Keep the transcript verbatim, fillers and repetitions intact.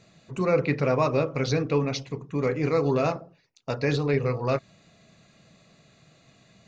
L'estructura arquitravada presenta una estructura irregular atesa la irregular